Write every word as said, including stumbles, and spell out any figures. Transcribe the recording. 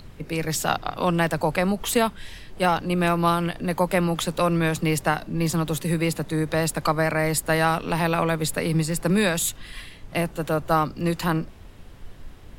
piirissä on näitä kokemuksia ja nimenomaan ne kokemukset on myös niistä niin sanotusti hyvistä tyypeistä, kavereista ja lähellä olevista ihmisistä myös. Että tota, nythän